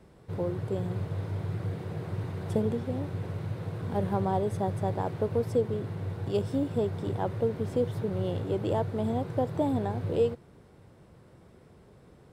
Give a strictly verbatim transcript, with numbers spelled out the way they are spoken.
बोलते हैं। चलिए, और हमारे साथ साथ आप लोगों से भी यही है कि आप लोग भी सिर्फ सुनिए। यदि आप मेहनत करते हैं ना तो एक